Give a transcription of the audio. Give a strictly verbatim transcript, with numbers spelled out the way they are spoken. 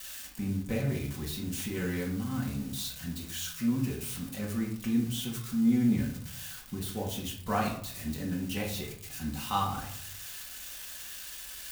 been buried with inferior minds and excluded from every glimpse of communion with what is bright and energetic and high.